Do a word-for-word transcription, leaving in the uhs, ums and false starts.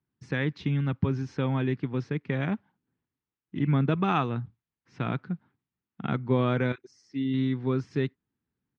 certinho na posição ali que você quer e manda bala, saca? Agora, se você